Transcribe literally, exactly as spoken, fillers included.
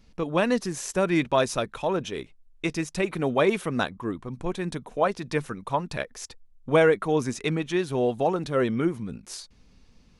But when it is studied by psychology, it is taken away from that group and put into quite a different context, where it causes images or voluntary movements.